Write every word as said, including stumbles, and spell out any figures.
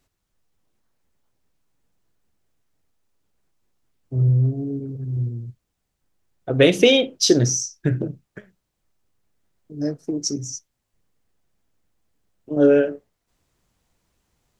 Hum, é bem fitness. Bem fitness. É.